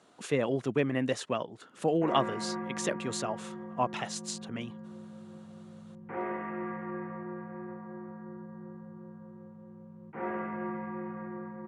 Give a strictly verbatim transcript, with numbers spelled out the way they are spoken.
Fear all the women in this world, for all others, except yourself, are pests to me.